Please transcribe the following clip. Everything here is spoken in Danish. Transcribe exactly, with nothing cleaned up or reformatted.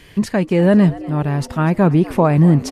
Mennesker i gaderne, når der er strejker, og vi ikke får andet end